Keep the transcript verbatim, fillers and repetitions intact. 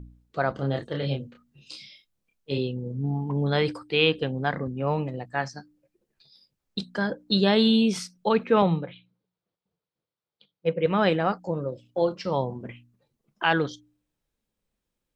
para ponerte el ejemplo, en, un- en una discoteca, en una reunión, en la casa, y, ca- y hay s- ocho hombres. Mi prima bailaba con los ocho hombres. A los,